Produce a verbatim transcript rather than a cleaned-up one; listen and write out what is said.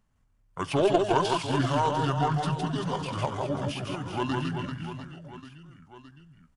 As all of us, we have the anointed within us. We have the Holy Spirit dwelling in you.